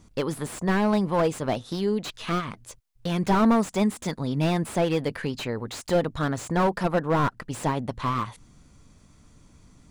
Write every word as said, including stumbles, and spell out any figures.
It was the snarling voice of a huge cat, and almost instantly Nan sighted the creature, which stood upon a snow-covered rock beside the path.